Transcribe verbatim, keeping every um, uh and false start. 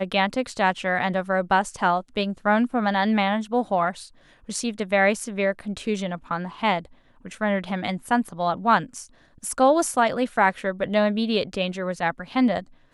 gigantic stature and of robust health, being thrown from an unmanageable horse, received a very severe contusion upon the head, which rendered him insensible at once. The skull was slightly fractured, but no immediate danger was apprehended.